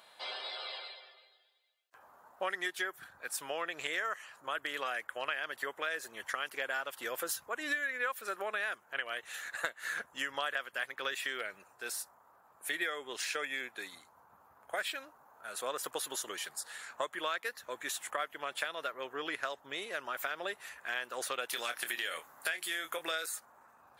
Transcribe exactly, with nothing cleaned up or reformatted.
Morning YouTube, it's morning here. It might be like one a m at your place and you're trying to get out of the office. What are you doing in the office at one a m? Anyway, you might have a technical issue and this video will show you the question as well as the possible solutions. Hope you like it, hope you subscribe to my channel, that will really help me and my family, and also that you like the video. Thank you, God bless.